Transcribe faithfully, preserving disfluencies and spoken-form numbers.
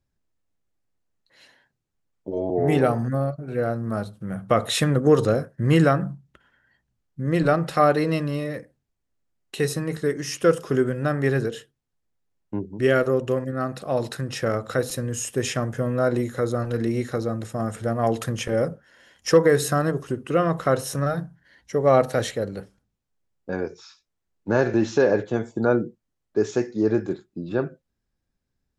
Milan Oo. mı Real Madrid mi? Bak şimdi burada Milan Milan tarihin en iyi kesinlikle üç dört kulübünden biridir. Hı hı. Bir ara o dominant altın çağı, kaç sene üst üste Şampiyonlar Ligi kazandı, ligi kazandı falan filan altın çağı. Çok efsane bir kulüptür ama karşısına çok ağır taş geldi. Evet. Neredeyse erken final desek yeridir diyeceğim.